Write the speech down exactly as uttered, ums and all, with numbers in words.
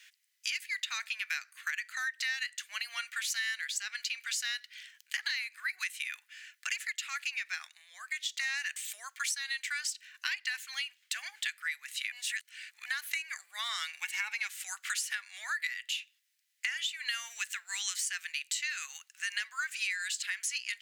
If you're talking about credit card debt at twenty-one percent or seventeen percent, then I agree with you. But if you're talking about mortgage debt at four percent interest, I definitely don't agree with you. There's nothing wrong with having a four percent mortgage. As you know, with the rule of seventy-two, the number of years times the interest